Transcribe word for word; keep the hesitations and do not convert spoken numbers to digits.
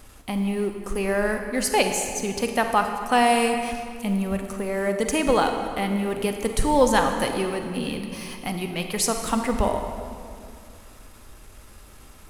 and you clear your space. So you take that block of clay and you would clear the table up, and you would get the tools out that you would need, and you'd make yourself comfortable.